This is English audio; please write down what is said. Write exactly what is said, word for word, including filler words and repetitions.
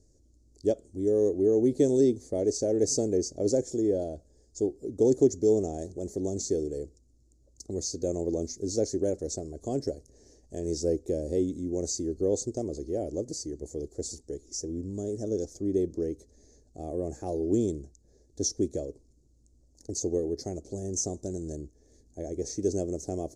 Yep, we are we are a weekend league, Friday, Saturday, Sundays. I was actually, uh, so goalie coach Bill and I went for lunch the other day, and we're sitting down over lunch. This is actually right after I signed my contract. And he's like, uh, hey, you, you want to see your girl sometime? I was like, yeah, I'd love to see her before the Christmas break. He said, we might have like a three-day break uh, around Halloween to squeak out. And so we're we're trying to plan something, and then I, I guess she doesn't have enough time off